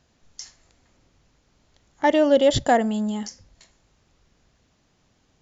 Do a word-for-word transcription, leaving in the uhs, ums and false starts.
орел и решка армения